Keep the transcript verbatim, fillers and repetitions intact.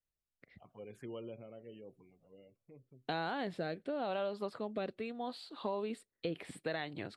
Ah, por eso igual de rara que yo, por lo que veo. Ah, exacto. Ahora los dos compartimos hobbies extraños.